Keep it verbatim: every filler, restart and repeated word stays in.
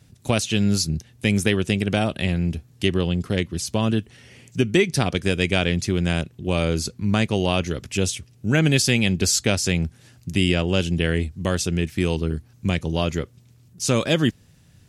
questions and things they were thinking about, and Gabriel and Craig responded. The big topic that they got into in that was Michael Laudrup, just reminiscing and discussing the uh, legendary Barca midfielder Michael Laudrup. So every